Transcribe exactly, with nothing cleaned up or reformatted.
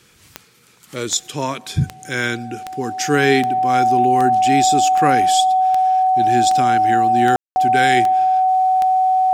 as taught and portrayed by the Lord Jesus Christ in his time here on the earth. Today,